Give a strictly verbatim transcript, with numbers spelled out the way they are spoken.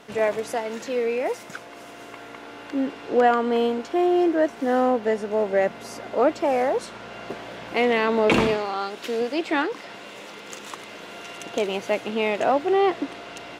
Driver's side interior. Well maintained with no visible rips or tears. And now moving you along to the trunk. Give me a second here to open it.